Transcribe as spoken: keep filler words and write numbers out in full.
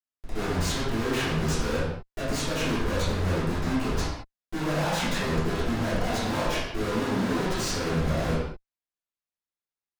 The stipulation was that, at the special request of the deacons, we had ascertained that we had as much or a little more to say about it.